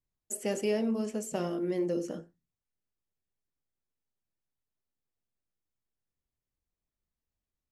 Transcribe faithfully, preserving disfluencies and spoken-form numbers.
¿Usted ha ido en bus hasta Mendoza?